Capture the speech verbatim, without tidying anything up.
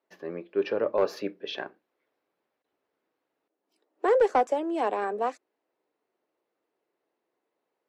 سیستمیک دچار آسیب بشن. من به خاطر میارم وقت